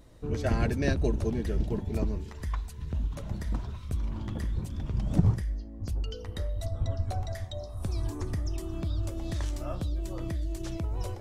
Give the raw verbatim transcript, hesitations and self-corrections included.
പക്ഷെ ആടിനെ ഞാൻ കൊടുക്കുമെന്ന് ചോദിച്ചാൽ കൊടുക്കില്ല എന്നുണ്ട്.